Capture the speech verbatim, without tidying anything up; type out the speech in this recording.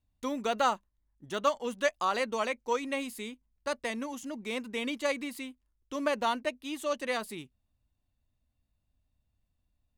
ਤੂੰ ਗਧਾ। ਜਦੋਂ ਉਸ ਦੇ ਆਲੇ ਦੁਆਲੇ ਕੋਈ ਨਹੀਂ ਸੀ ਤਾਂ ਤੈਨੂੰ ਉਸ ਨੂੰ ਗੇਂਦ ਦੇਣੀ ਚਾਹੀਦੀ ਸੀ। ਤੂੰ ਮੈਦਾਨ 'ਤੇ ਕੀ ਸੋਚ ਰਿਹਾ ਸੀ?